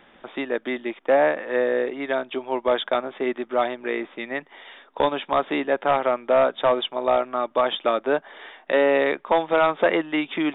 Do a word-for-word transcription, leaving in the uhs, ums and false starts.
ile birlikte e, İran Cumhurbaşkanı Seyyid İbrahim Reisi'nin konuşması ile Tahran'da çalışmalarına başladı. E, konferansa elli iki ülke